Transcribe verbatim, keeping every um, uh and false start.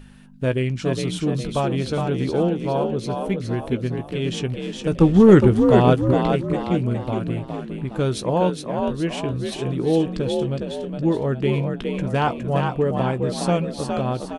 That angels assumed bodies under the old law was a figurative indication that the Word of God would take a human body, because all apparitions in the Old Testament were ordained to that one whereby the Son of God